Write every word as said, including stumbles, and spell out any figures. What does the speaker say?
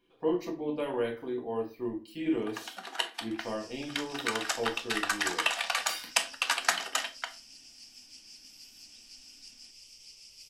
approachable directly or through Kiros, which are angels or culture heroes.